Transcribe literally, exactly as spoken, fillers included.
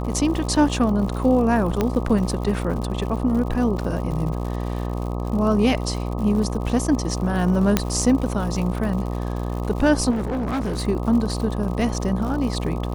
It seemed to touch on and call out all the points of difference which had often repelled her in him. While yet he was the pleasantest man, the most sympathising friend, the person of all others who understood her best in Harley Street.